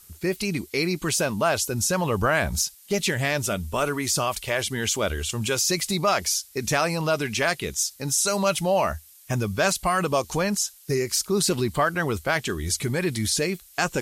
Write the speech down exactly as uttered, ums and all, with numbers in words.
fifty to eighty percent less than similar brands. Get your hands on buttery soft cashmere sweaters from just sixty bucks, Italian leather jackets, and so much more. And the best part about Quince, they exclusively partner with factories committed to safe, ethical,